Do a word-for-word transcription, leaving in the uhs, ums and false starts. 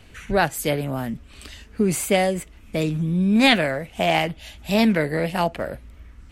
trust anyone who says they never had Hamburger Helper.